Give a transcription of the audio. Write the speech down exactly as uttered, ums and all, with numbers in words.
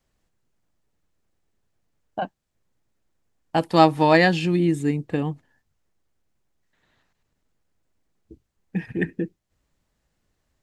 A tua avó é a juíza, então.